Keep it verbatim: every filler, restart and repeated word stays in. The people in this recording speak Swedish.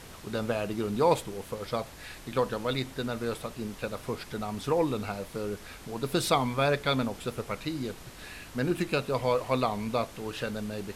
och den värdegrund jag står för. Så att det är klart jag var lite nervös att inträda förstenamnsrollen här, för, både för samverkan men också för partiet. Men nu tycker jag att jag har, har landat och känner mig